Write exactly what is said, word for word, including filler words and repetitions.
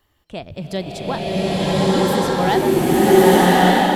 Che e già dici, what? This is forever?